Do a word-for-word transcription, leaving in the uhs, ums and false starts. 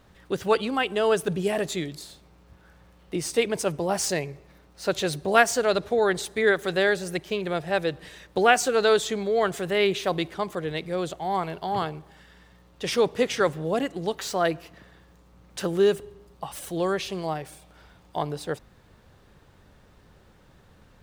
with what you might know as the Beatitudes, these statements of blessing, such as, "Blessed are the poor in spirit, for theirs is the kingdom of heaven. Blessed are those who mourn, for they shall be comforted." And it goes on and on to show a picture of what it looks like to live a flourishing life on this earth.